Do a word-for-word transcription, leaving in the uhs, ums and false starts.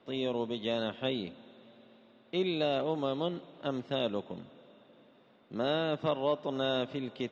يطير بجناحيه إلا أمم أمثالكم ما فرطنا في الكتاب